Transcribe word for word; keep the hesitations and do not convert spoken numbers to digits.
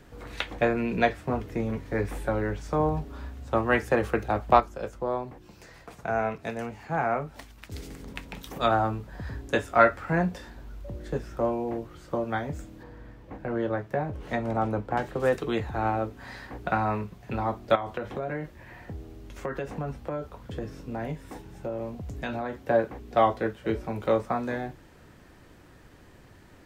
And next month's theme is Sell Your Soul. So I'm very excited for that box as well. Um, and then we have um, this art print, which is so, so nice. I really like that. And then on the back of it, we have um, an the author's letter for this month's book, which is nice. So, and I like that the author drew some ghosts on there.